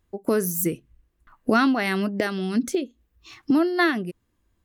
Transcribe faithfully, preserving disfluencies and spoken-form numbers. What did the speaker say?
Ukozze. Wambwa yamuddamu nti, munnange